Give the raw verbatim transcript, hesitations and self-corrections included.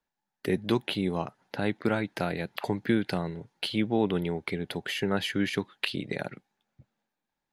デッドキーはタイプライターやコンピュータのキーボードにおける特殊な修飾キーである。